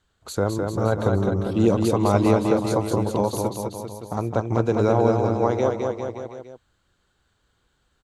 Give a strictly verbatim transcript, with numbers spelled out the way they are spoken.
أقسام أنا كان في أقسام عالية وفي أقسام في المتوسط. عندك مدني ده هو المجموع جاب